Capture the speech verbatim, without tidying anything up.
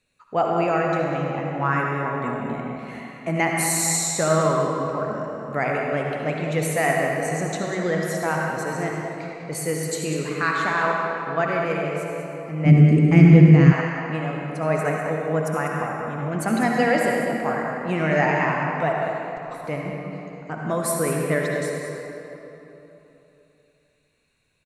what we are doing and why we are doing it. And that's so important, right? Like, like you just said, like, this isn't to relive stuff. This isn't, this is to hash out what it is. And then at the end of that, you know, it's always like, oh, what's my part? You know, and sometimes there isn't a part, you know, that I have, but often, uh, mostly there's this